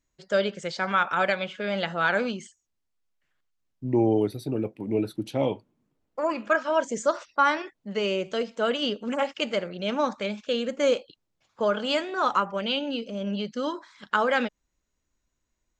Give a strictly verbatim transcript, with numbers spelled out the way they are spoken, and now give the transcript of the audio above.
Story que se llama Ahora me llueven las Barbies. No, esa sí no la, pu- no la he escuchado. Uy, por favor, si sos fan de Toy Story, una vez que terminemos, tenés que irte corriendo a poner en, Yu- en YouTube Ahora me